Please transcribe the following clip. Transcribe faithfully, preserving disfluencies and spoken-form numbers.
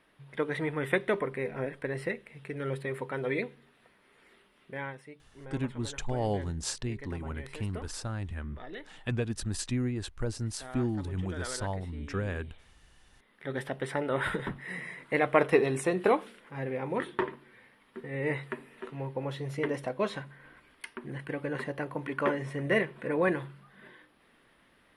Creo que es el mismo efecto porque, a ver, espérense, que, que no lo estoy enfocando bien. That it was tall and stately when it came beside him, and that its mysterious presence filled him with a solemn dread. Lo que está pesando es la parte del centro. A ver, veamos eh, cómo, cómo se enciende esta cosa. Espero que no sea tan complicado de encender, pero bueno.